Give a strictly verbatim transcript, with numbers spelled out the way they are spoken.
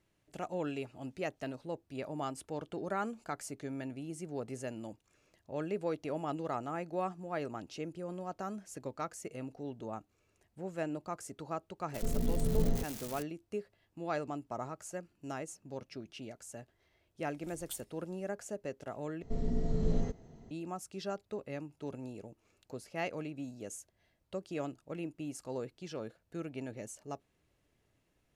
Olli on päättänyt loppia oman sportuuran kaksikymmentäviisivuotisen. Olli voitti oman uran aigua maailman championuatan sekä kaksi M-kuldua. Vuonna kaksituhattakahdeksantoista hän valitti maailman parhaaksi naisbortsuitsijaksi. Jälkimmäiseksi turniiraksi Petra Olli viimas kisattu M-turniiru, kus hän oli viides. Tokion olympiiskoloih kisoih pyrginyhes lap